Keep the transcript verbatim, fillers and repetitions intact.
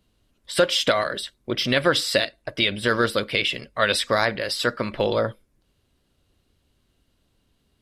Such stars, which never set at the observer's location, are described as circumpolar.